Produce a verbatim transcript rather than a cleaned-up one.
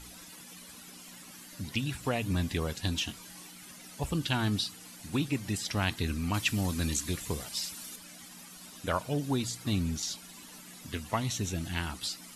Defragment your attention. Oftentimes, we get distracted much more than is good for us. There are always things, devices and apps